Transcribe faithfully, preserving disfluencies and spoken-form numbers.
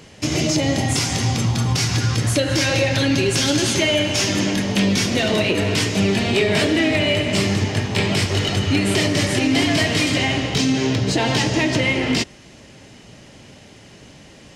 So throw your undies on the stage. No wait, you're underage. You send us email every day. Shot that cartoon.